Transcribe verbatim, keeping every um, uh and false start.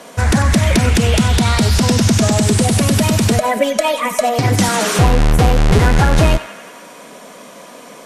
Every day I say I'm sorry, say, say, not okay.